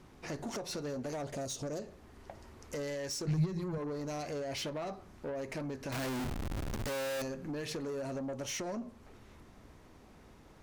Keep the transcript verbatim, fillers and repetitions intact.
waxay ku qabsadeen dagaalkaas hore ee saldhigyadii waaweynaa ee al-shabaab oo ay ka mid tahay meesha la yiraahdo Madarshoon